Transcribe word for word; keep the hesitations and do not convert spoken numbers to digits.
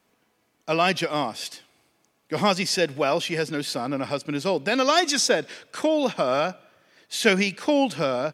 Elijah asked. Gehazi said, well, she has no son and her husband is old. Then Elijah said, call her. So he called her,